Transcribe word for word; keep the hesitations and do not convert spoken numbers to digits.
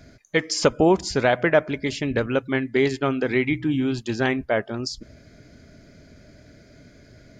It supports rapid application development based on the ready-to-use design patterns.